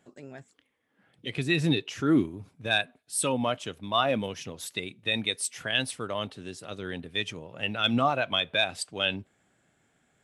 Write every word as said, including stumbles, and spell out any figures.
something with. Yeah, because isn't it true that so much of my emotional state then gets transferred onto this other individual? And I'm not at my best when